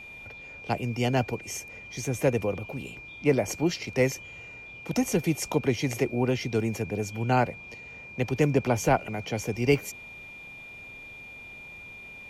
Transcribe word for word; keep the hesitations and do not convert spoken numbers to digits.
la Indianapolis și să stea de vorbă cu ei. El le-a spus, citez, puteți să fiți copleșiți de ură și dorință de răzbunare. Ne putem deplasa în această direcție.